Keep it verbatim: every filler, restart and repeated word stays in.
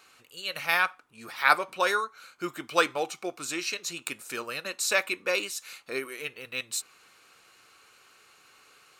Ian Happ, you have a player who can play multiple positions. He can fill in at second base and, and, and